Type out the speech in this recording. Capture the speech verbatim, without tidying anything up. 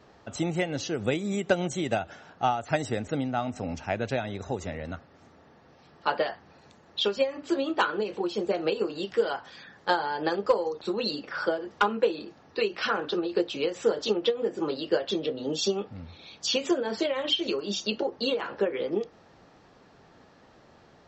今天呢是唯一登记的啊参选自民党总裁的这样一个候选人呢？好的，首先自民党内部现在没有一个呃能够足以和安倍对抗这么一个角色竞争的这么一个政治明星。其次呢，虽然是有一一部一两个人